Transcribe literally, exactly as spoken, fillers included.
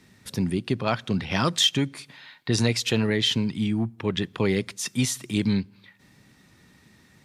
auf den Weg gebracht. Und Herzstück des Next Generation E U-Projekts ist eben